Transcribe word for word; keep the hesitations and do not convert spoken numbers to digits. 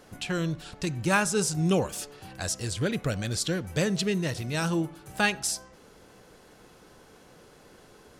turned to Gaza's north as Israeli Prime Minister Benjamin Netanyahu thanks